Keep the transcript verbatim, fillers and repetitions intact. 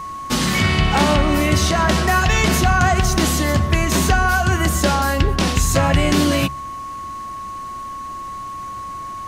I wish I'd never touched the surface of the sun. Suddenly